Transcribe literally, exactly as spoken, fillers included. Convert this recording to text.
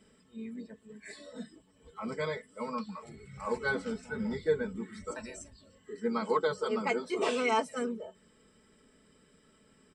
ఏమి చెప్పలేదు. అందుకనే గమనింటున్నాను. అవకాశం ఇస్తే మీకే నేను చూపిస్తాను. మీరు నాకు ఓటేస్తాను, నాకు తెలుసు.